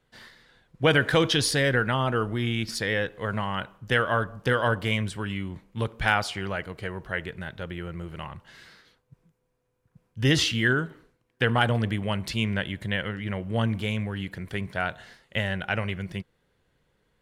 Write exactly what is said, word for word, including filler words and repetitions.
Whether coaches say it or not, or we say it or not, there are there are games where you look past, you're like, okay, we're probably getting that W and moving on. This year, there might only be one team that you can, or, you know, one game where you can think that, and I don't even think